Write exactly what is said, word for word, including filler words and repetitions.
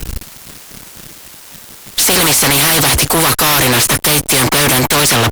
Silmissäni häivähti kuva Kaarilasta keittiön pöydän toisella